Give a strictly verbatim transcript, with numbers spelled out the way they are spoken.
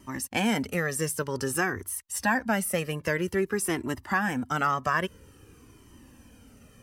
and irresistible desserts. Start by saving thirty-three percent with Prime on all body